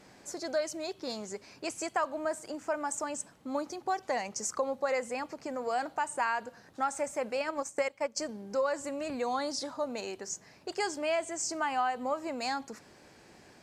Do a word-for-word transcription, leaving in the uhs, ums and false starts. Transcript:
de dois mil e quinze e cita algumas informações muito importantes, como, por exemplo, que no ano passado nós recebemos cerca de doze milhões de romeiros e que os meses de maior movimento